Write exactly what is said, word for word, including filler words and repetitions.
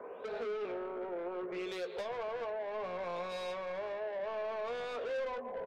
بلقاء